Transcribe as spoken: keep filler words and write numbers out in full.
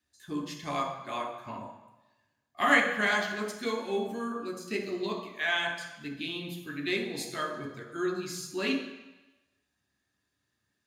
coach talk dot com. All right, Crash, let's go over, let's take a look at the games for today. We'll start with the early slate.